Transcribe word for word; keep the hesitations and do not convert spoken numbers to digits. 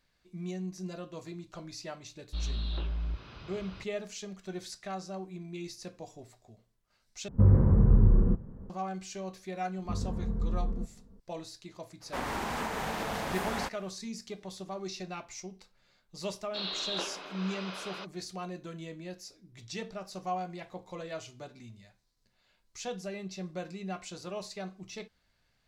międzynarodowymi komisjami śledczymi. Byłem pierwszym, który wskazał im miejsce pochówku. Pracowałem przy otwieraniu masowych grobów polskich oficerów. Gdy wojska rosyjskie posuwały się naprzód, zostałem przez Niemców wysłany do Niemiec, gdzie pracowałem jako kolejarz w Berlinie. Przed zajęciem Berlina przez Rosjan uciekłem